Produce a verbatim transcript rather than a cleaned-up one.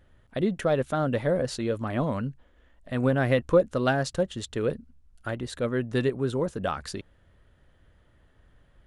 I did try to found a heresy of my own, and when I had put the last touches to it, I discovered that it was orthodoxy.